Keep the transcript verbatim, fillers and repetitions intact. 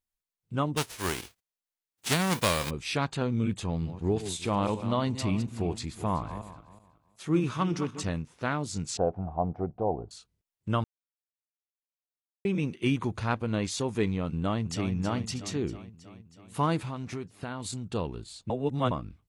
Number three. Jeroboam of Chateau Mouton, Rothschild, nineteen forty-five. three hundred ten thousand seven hundred dollars. Number Screaming Eagle Cabernet Sauvignon, nineteen ninety-two. five hundred thousand dollars.